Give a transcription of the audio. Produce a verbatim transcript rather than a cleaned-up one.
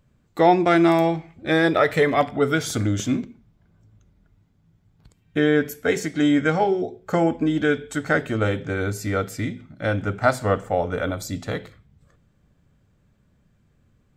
gone by now, and I came up with this solution. It's basically the whole code needed to calculate the C R C and the password for the N F C tag.